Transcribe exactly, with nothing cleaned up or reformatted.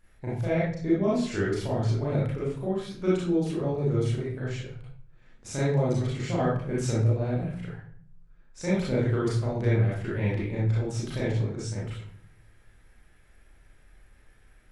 In fact, it was true as far as it went, but of course the tools were only those for the airship, the same ones Mister Sharp had sent the lad after. Sam Snedeker was called in after Andy and told substantially the same story.